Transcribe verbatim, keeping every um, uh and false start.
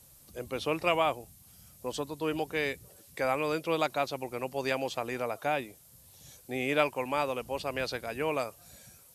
empezó el trabajo, nosotros tuvimos que quedarnos dentro de la casa porque no podíamos salir a la calle, ni ir al colmado. La esposa mía se cayó, la,